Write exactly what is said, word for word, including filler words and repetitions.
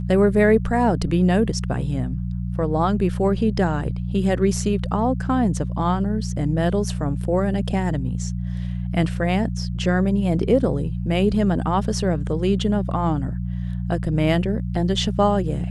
They were very proud to be noticed by him, for long before he died, he had received all kinds of honors and medals from foreign academies, and France, Germany, and Italy made him an officer of the Legion of Honor, a commander, and a chevalier.